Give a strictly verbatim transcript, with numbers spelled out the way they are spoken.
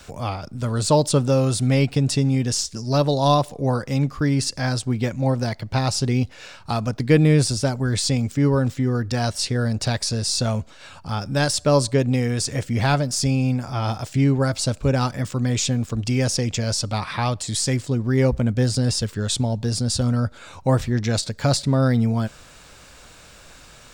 Uh, the results of those may continue to level off or increase as we get more of that capacity. Uh, but the good news is that we're seeing fewer and fewer deaths here in Texas. So uh, that spells good news. If you haven't seen, uh, a few reps have put out information from D S H S about how to safely reopen a business if you're a small business owner, or if you're just a customer and you want